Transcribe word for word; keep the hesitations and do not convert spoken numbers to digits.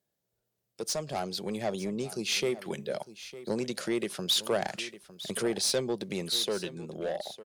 But sometimes, when you have a uniquely shaped window, you'll need to create it from scratch and create a symbol to be inserted in the wall.